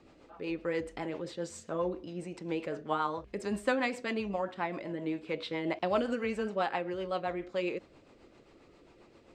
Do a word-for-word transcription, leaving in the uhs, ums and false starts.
favorites, and it was just so easy to make as well. It's been so nice spending more time in the new kitchen, and one of the reasons why I really love EveryPlate